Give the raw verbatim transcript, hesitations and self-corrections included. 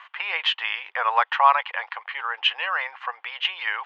P H D in Electronic and Computer Engineering from B G U,